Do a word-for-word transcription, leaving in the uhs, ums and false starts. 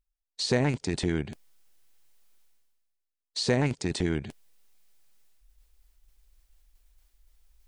sanctitude, sanctitude.